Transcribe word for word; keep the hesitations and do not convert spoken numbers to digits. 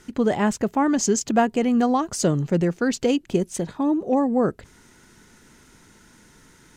People to ask a pharmacist about getting naloxone for their first aid kits at home or work.